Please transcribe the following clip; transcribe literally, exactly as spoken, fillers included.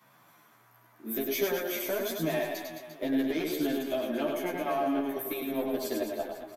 The church first met in the basement of Notre Dame Cathedral Basilica.